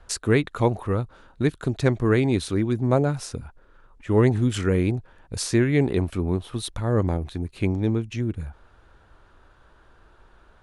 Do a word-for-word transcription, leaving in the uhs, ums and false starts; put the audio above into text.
This great conqueror lived contemporaneously with Manasseh, during whose reign Assyrian influence was paramount in the kingdom of Judah.